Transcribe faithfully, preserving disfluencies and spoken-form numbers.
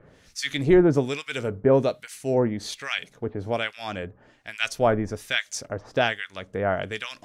So you can hear there's a little bit of a build-up before you strike, which is what I wanted. And that's why these effects are staggered like they are. They don't